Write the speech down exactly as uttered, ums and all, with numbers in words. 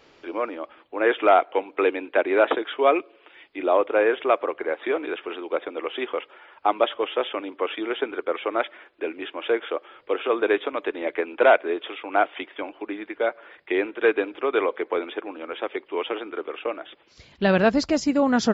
matrimonio. Una es la complementariedad sexual y la otra es la procreación y después educación de los hijos. Ambas cosas son imposibles entre personas del mismo sexo. Por eso el derecho no tenía que entrar. De hecho, es una ficción jurídica que entre dentro de lo que pueden ser uniones afectuosas entre personas. La verdad es que ha sido una sorpresa